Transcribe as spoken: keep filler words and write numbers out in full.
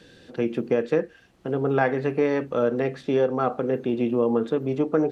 થઈ ચૂક્યા છે અને મને લાગે છે કે નેક્સ્ટ યરમાં આપણને તેજી જોવા મળશે. બીજું પણ